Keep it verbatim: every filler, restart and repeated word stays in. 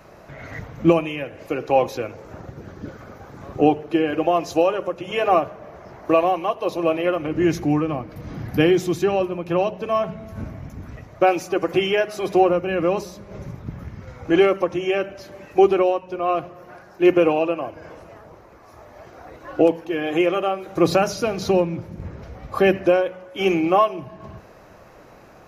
la ner för ett tag sedan. Och eh, de ansvariga partierna, bland annat då, som la ner de här byskolorna, det är ju Socialdemokraterna, Vänsterpartiet som står här bredvid oss, Miljöpartiet, Moderaterna, Liberalerna. Och eh, hela den processen som skedde innan